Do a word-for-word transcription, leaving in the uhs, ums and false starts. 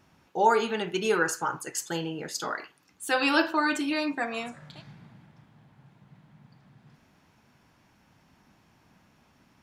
or even a video response explaining your story. So we look forward to hearing from you.